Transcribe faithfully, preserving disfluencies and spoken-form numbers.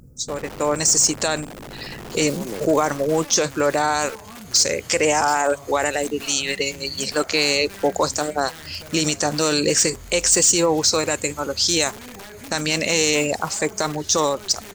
sobre todo necesitan eh, jugar mucho, explorar, no sé, crear, jugar al aire libre, y es lo que poco está limitando el ex- excesivo uso de la tecnología. También eh, afecta mucho, o sea,